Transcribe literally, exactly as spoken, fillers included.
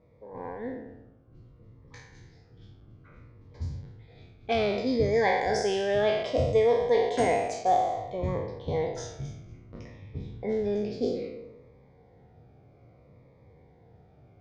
And he really liked those. They were like, they looked like carrots, but they weren't carrots. And then he